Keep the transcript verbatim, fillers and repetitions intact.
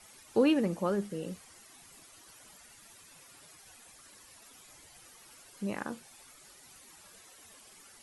or even in quality. Yeah.